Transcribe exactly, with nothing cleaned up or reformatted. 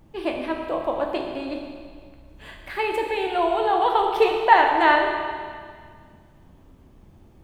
เห็นทำตัวปกติดีใครจะไปรู้หรอว่าเขาคิดแบบนั้น